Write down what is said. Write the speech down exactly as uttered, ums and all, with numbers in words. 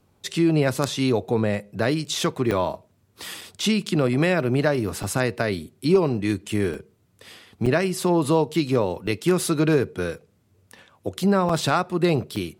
地球に優しいお米、第一食料。地域の夢ある未来を支えたいイオン琉球。未来創造企業レキオスグループ。沖縄シャープ電機。